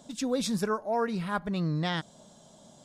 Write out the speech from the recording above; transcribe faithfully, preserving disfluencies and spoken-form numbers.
situations that are already happening now.